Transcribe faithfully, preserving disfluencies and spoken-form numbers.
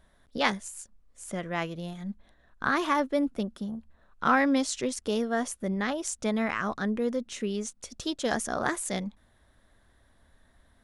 "Yes," said Raggedy Ann, "I have been thinking. Our mistress gave us the nice dinner out under the trees to teach us a lesson."